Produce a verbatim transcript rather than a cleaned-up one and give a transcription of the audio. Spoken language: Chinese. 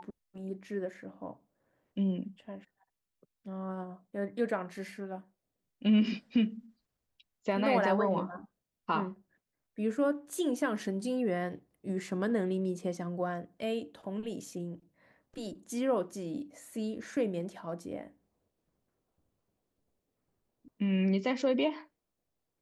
不一致的时候嗯产生。啊，又又长知识了。嗯，行，那你那我来再问我。问你吧。好，嗯，比如说镜像神经元与什么能力密切相关？A. 同理心，B. 肌肉记忆，C. 睡眠调节。嗯，你再说一遍。